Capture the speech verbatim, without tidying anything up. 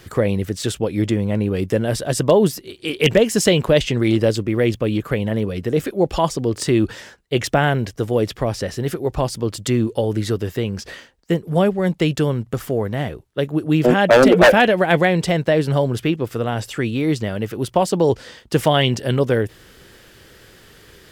Ukraine, if it's just what you're doing anyway, then I, I suppose it, it begs the same question really that would be raised by Ukraine anyway, that if it were possible to expand the voids process and if it were possible to do all these other things, then why weren't they done before now? Like we, we've had t- we've had around ten thousand homeless people for the last three years now, and if it was possible to find another